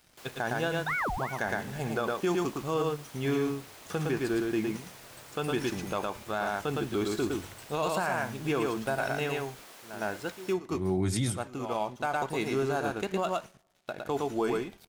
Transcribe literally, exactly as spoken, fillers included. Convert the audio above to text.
cá nhân hoặc cả những hành động tiêu cực hơn như phân biệt giới tính, phân biệt chủng tộc và phân biệt đối xử. Rõ ràng những điều chúng ta đã nêu là rất tiêu cực và từ đó ta có thể đưa ra được kết luận tại câu cuối